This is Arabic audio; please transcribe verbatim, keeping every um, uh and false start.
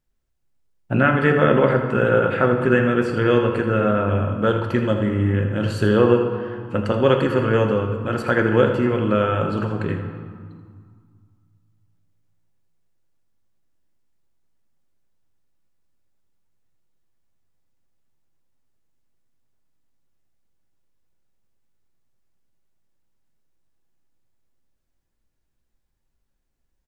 هنعمل ايه بقى؟ الواحد آه، حابب كده يمارس رياضة كده. بقاله كتير ما بيمارس رياضة. فانت اخبارك ايه في الرياضة؟ بتمارس حاجة دلوقتي ولا ظروفك ايه؟